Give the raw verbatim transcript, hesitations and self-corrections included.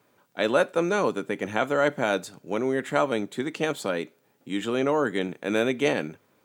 I let them know that they can have their iPads when we are traveling to the campsite, usually in Oregon, and then again